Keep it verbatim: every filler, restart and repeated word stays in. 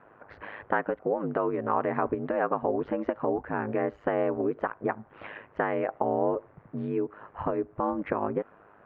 但係佢估唔到，原來我哋後邊都有個好清晰、好強嘅社會責任，就係我要去幫助一